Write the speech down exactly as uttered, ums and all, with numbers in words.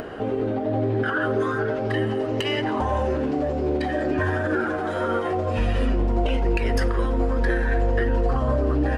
It gets colder and colder.